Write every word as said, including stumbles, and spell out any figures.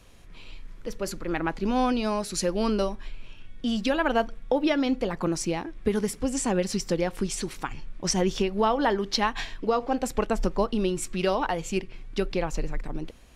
Después su primer matrimonio, su segundo. Y yo, la verdad, obviamente la conocía, pero después de saber su historia fui su fan. O sea, dije, wow, la lucha, wow, cuántas puertas tocó, y me inspiró a decir, yo quiero hacer exactamente.